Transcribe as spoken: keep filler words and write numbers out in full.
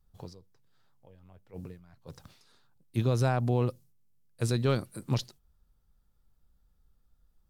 okozott olyan nagy problémákat. Igazából ez egy olyan, most